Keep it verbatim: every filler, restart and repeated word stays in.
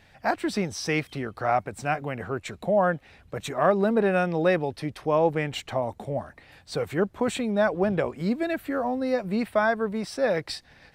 Atrazine's safe to your crop. It's not going to hurt your corn, but you are limited on the label to twelve inch tall corn. So if you're pushing that window, even if you're only at V five or V six,